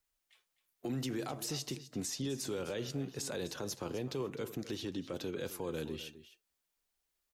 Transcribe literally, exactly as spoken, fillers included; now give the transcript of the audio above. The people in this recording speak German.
Um die beabsichtigten Ziele zu erreichen, ist eine transparente und öffentliche Debatte erforderlich.